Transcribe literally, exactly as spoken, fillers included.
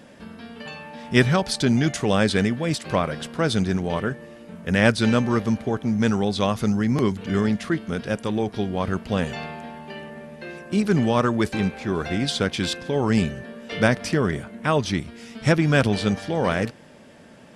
It helps to neutralize any waste products present in water and adds a number of important minerals often removed during treatment at the local water plant. Even water with impurities such as chlorine, bacteria, algae, heavy metals, and fluoride